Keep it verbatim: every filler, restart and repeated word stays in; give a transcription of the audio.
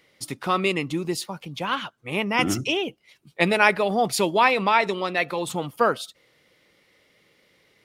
to come in and do this fucking job, man. That's mm-hmm. it. And then I go home. So why am I the one that goes home first?